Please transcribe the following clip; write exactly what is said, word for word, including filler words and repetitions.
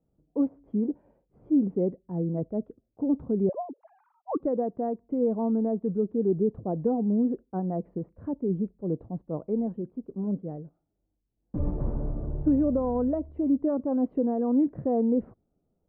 hostiles s'ils aident à une attaque contre l'Iran. En cas d'attaque, Téhéran menace de bloquer le détroit d'Ormuz, un axe stratégique pour le transport énergétique mondial. Toujours dans l'actualité internationale en Ukraine, les